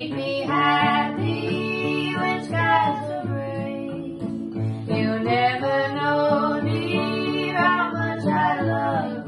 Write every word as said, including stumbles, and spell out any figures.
Make me happy when skies are gray. You never know, dear, how much I love you.